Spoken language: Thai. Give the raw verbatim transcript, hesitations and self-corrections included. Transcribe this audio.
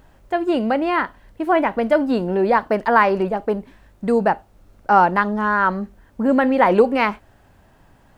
เจ้าหญิงปะเนี่ยพี่เฟิร์นอยากเป็นเจ้าหญิงหรืออยากเป็นอะไรหรืออยากเป็นดูแบบเอ่อนางงามคือมันมีหลายลุคไง